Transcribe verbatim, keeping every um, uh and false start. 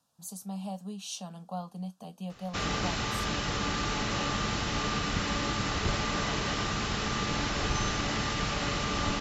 sut mae heddweision yn gweld unedau diogelu yn blant.